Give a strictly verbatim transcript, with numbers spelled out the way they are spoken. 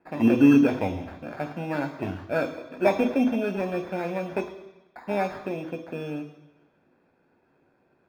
les deux attendent. À ce moment-là. Oui. Euh, la question qui nous vient naturellement, cette réaction, cette, euh,